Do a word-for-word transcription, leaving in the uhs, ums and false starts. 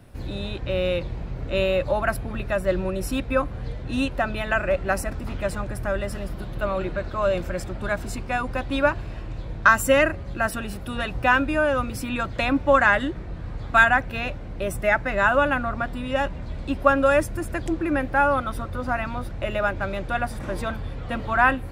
y eh, eh, Obras Públicas del municipio, y también la, la certificación que establece el Instituto Tamaulipeco de Infraestructura Física Educativa, hacer la solicitud del cambio de domicilio temporal para que esté apegado a la normatividad, y cuando este esté cumplimentado nosotros haremos el levantamiento de la suspensión temporal.